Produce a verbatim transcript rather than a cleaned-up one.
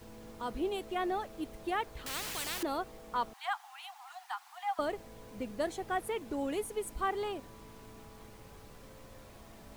अभिनेत्यानं इतक्या ठामपणानं आपल्या ओळी म्हणून दाखवल्यावर दिग्दर्शकाचे डोळेच विस्फारले.